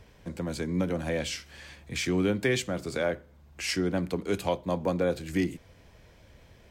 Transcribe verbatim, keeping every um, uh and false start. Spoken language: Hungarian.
Szerintem ez egy nagyon helyes és jó döntés, mert az első, nem tudom, öt-hat napban, de lehet, hogy végig